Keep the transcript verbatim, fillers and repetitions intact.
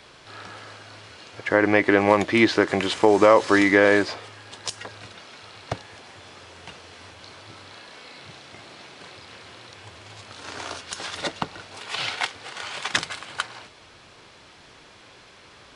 I try to make it in one piece that can just fold out for you guys.